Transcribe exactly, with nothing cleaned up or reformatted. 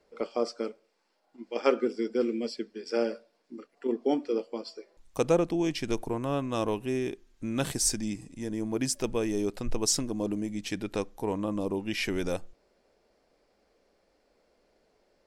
کا خاص کر بهر ګرځېدل مسې بې ځایه بلکې ټول قوم ته درخواست دی. قدر ته وایي چې د کرونا ناروغي نښې څه دي؟ یعنې یو مریض ته به یا یو تن ته به څنګه معلومیږي چې ده ته کرونا ناروغي شوې ده؟